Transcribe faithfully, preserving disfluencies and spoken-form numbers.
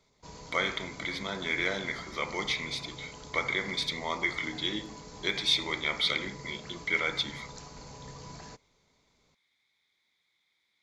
Поэтому признание реальных озабоченностей и потребностей молодых людей – это сегодня абсолютный императив.